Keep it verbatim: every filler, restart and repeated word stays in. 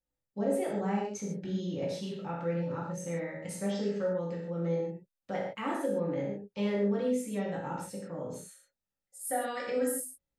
What is it like to be a chief operating officer, especially for World of Women, but as a woman? And what do you see are the obstacles? So it was